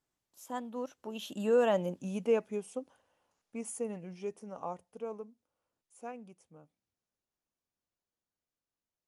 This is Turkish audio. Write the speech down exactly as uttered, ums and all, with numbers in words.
Sen dur, bu işi iyi öğrendin, iyi de yapıyorsun. Biz senin ücretini arttıralım. Sen gitme.